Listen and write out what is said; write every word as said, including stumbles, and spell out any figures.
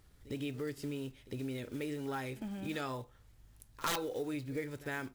They gave birth to me. They gave me an amazing life. Mm-hmm. You know, I will always be grateful to them.